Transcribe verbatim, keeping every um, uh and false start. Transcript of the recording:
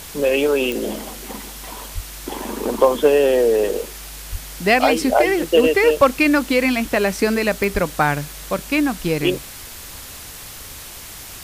medio y entonces... Derley, si ustedes, ¿ustedes por qué no quieren la instalación de la Petropar? ¿Por qué no quieren? Sí.